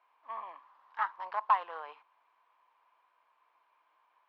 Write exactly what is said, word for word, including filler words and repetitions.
อืมอ่ะงั้นก็ไปเลย